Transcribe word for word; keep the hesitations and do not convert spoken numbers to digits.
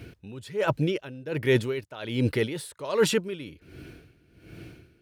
مجھے اپنی under graduate تعلیم کے لیے اسکالرشپ ملی۔